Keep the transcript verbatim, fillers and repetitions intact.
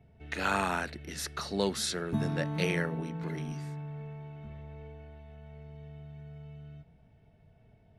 God is closer than the air we breathe.